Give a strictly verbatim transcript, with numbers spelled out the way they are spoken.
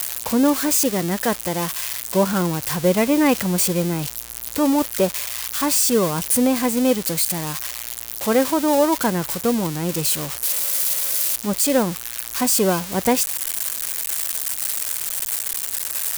この箸がなかったらご飯は食べられないかもしれないと思って箸を集め始めるとしたら、これほど愚かなこともないでしょう。もちろん箸は私